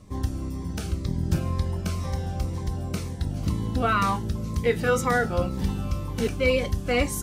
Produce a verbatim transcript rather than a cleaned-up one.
Wow, it feels horrible. If they, this